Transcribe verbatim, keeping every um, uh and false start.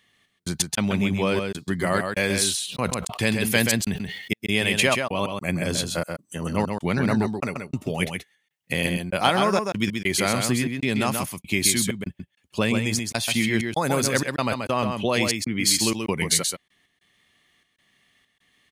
At the time when he was regarded as a top ten defenseman in the N H L, well, and as a you know, North winner, number one at one point. And uh, I don't know that to be the case. I honestly didn't see enough of P K Subban playing in these last few years. All I know is every time I saw him play, he seemed to be slew footing. So